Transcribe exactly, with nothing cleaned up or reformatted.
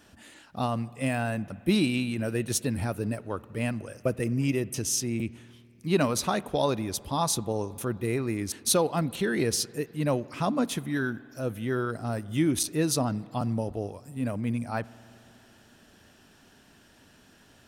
Um, and B, you know, they just didn't have the network bandwidth, but they needed to see, you know, as high quality as possible for dailies. So I'm curious, you know, how much of your of your uh, use is on on mobile? You know, meaning I.